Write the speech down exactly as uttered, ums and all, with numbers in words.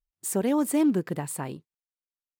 それを全部ください。